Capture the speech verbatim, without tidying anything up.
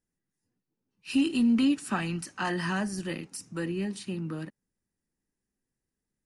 He indeed finds Alhazred's burial chamber.